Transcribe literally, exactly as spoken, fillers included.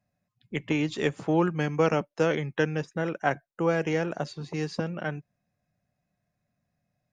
It is a full member of the International Actuarial Association and